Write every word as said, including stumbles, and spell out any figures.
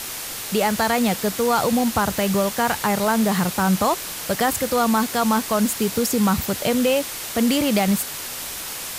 Di antaranya Ketua Umum Partai Golkar Airlangga Hartanto, bekas Ketua Mahkamah Konstitusi Mahfud M D, pendiri dan